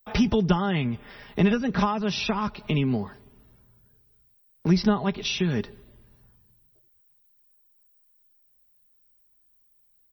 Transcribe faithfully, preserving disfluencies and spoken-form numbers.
people dying, and it doesn't cause us shock anymore. At least not like it should.